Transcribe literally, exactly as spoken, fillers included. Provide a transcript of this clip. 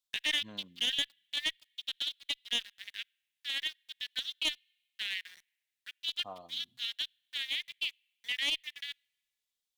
अगर आपको हुँ। बुरा लगता है तो मुझे बताओ मुझे बुरा लगा है। आप बता रहे हो मुझे बताओ कि आपको गुस्सा आ रहा है। आपको अगर बहुत हाँ। ज़्यादा गुस्सा आया है देखिए लड़ाई-झगड़ा